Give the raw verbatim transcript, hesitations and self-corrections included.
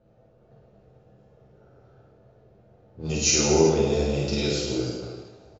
Ничего меня не интересует.